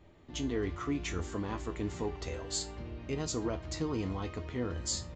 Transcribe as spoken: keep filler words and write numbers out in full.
legendary creature from African folktales. It has a reptilian-like appearance,